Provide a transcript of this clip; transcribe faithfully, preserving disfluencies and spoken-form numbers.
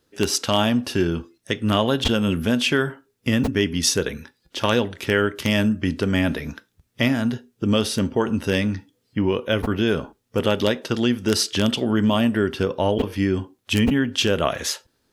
this time to acknowledge an adventure in babysitting. Childcare can be demanding and the most important thing you will ever do. But I'd like to leave this gentle reminder to all of you junior Jedis.